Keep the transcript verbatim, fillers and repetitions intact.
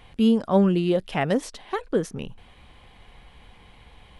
Being only a chemist helpless me.